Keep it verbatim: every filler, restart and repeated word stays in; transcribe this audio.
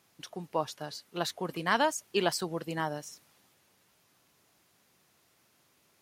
compostes: les coordinades i les subordinades.